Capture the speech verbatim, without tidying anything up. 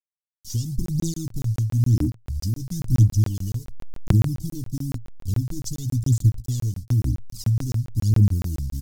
సాంప్రదాయ పద్ధతిలో జ్యోతి ప్రజ్వలన ప్రముఖులకు ఔపచారిక సత్కారంతో శిబిరం ప్రారంభమైంది.